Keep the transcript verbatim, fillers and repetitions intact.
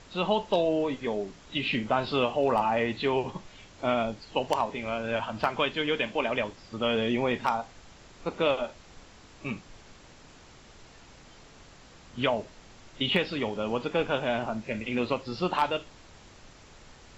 之后都有继续，但是后来就呃说不好听了，很惭愧，就有点不了了之的，因为他这个嗯有，的确是有的，我这个可能很肯定的说，只是他的